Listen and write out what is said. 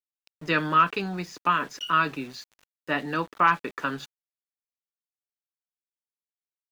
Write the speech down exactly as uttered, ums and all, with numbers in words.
Their mocking response argues that no profit comes